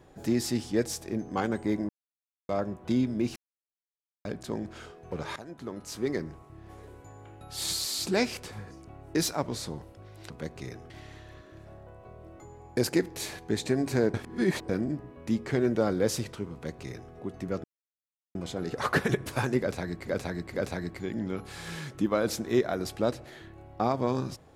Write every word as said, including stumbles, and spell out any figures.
die sich jetzt in meiner Gegend sagen, die mich Haltung oder Handlung zwingen. Schlecht, ist aber so. Weggehen. Es gibt bestimmte Wüsten, die können da lässig drüber weggehen. Gut, die werden wahrscheinlich auch keine Panikattacke Attacke, Attacke kriegen. Ne? Die walzen eh alles platt. Aber